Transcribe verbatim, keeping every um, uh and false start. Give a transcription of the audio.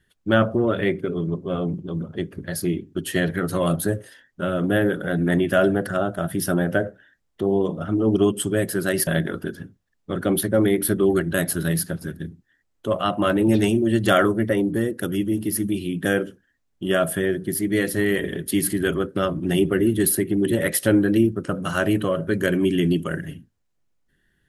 मैं आपको एक अ, एक ऐसी कुछ शेयर करता हूँ आपसे। अ, मैं नैनीताल में था काफी समय तक। तो हम लोग रोज सुबह एक्सरसाइज आया करते थे और कम से कम एक से दो घंटा एक्सरसाइज करते थे। तो आप मानेंगे नहीं, मुझे जाड़ों के टाइम पे कभी भी किसी भी हीटर या फिर किसी भी ऐसे चीज की जरूरत ना नहीं पड़ी जिससे कि मुझे एक्सटर्नली मतलब बाहरी तौर पे गर्मी लेनी पड़ रही।